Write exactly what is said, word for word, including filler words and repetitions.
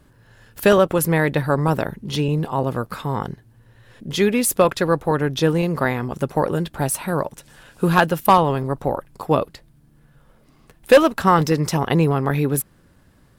Philip was married to her mother, Jean Oliver Kahn. Judy spoke to reporter Gillian Graham of the Portland Press-Herald, who had the following report, quote, Philip Kahn didn't tell anyone where he was